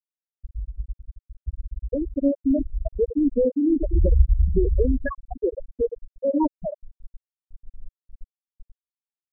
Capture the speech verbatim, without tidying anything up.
इस रूप में अपनी जोड़ी बन गई जो उनका